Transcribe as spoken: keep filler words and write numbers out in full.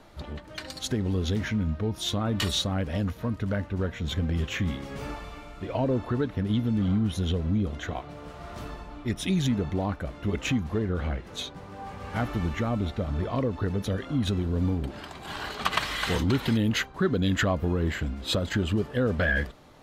Stabilization in both side-to-side and front-to-back directions can be achieved. The auto crivet can even be used as a wheel chock. It's easy to block up to achieve greater heights. After the job is done, the auto crivets are easily removed. For lift-an-inch, crib-an-inch operations, such as with airbags,